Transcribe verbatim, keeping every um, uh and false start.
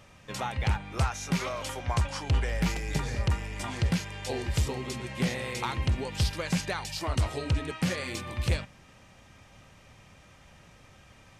If I got lots of love for my crew, that is. Old soul in the game. I grew up stressed out, trying to hold in the pain, but kept